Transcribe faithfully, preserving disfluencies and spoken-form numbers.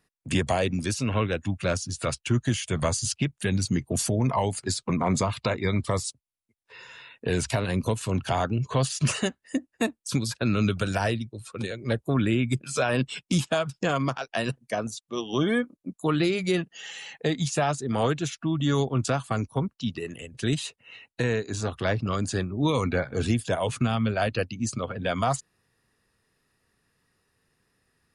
Wir beiden wissen, Holger Douglas ist das Tückischste, was es gibt, wenn das Mikrofon auf ist und man sagt da irgendwas. Es kann einen Kopf und Kragen kosten. Es muss ja nur eine Beleidigung von irgendeiner Kollegin sein. Ich habe ja mal eine ganz berühmte Kollegin. Ich saß im Heute-Studio und sag, wann kommt die denn endlich? Es ist doch gleich neunzehn Uhr und da rief der Aufnahmeleiter, die ist noch in der Maske.